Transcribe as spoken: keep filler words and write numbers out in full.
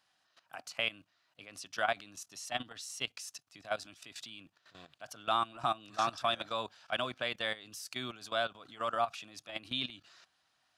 at ten against the Dragons, December sixth, two thousand fifteen. Mm. That's a long, long, long time ago. I know we played there in school as well, but your other option is Ben Healy.